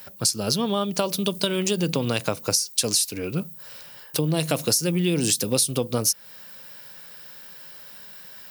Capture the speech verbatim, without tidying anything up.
yapması lazım ama Hamit Altıntop'tan önce de Dolunay Kafkas çalıştırıyordu. Dolunay Kafkas'ı da biliyoruz işte basın toplantısı.